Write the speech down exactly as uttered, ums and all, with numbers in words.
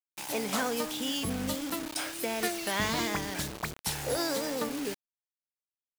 and how you keep me satisfied. Ooh.